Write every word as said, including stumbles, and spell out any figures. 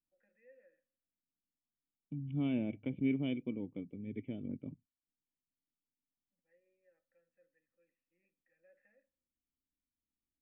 हाँ यार, कश्मीर फाइल को लो कर दो मेरे ख्याल में तो। भाई आपका आंसर बिल्कुल ही गलत है।